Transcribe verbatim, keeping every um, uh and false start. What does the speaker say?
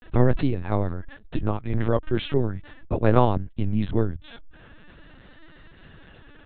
Dorothea, however, did not interrupt her story, but went on in these words.